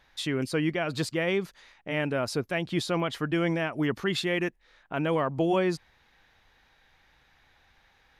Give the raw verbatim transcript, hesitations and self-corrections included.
you. And so you guys just gave. And uh, so thank you so much for doing that. We appreciate it. I know our boys